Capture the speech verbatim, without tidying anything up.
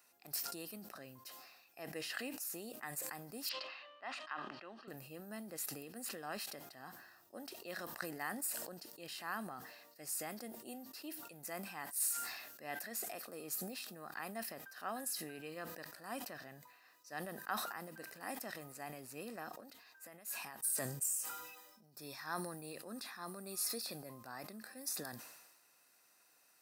entgegenbringt. Er beschrieb sie als ein Licht, das am dunklen Himmel des Lebens leuchtete, und ihre Brillanz und ihr Charme versenden ihn tief in sein Herz. Beatrice Egli ist nicht nur eine vertrauenswürdige Begleiterin, sondern auch eine Begleiterin seiner Seele und seines Herzens. Die Harmonie und Harmonie zwischen den beiden Künstlern